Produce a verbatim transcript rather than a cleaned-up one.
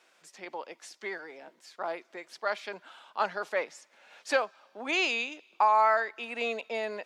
table experience, right? The expression on her face. So we are eating in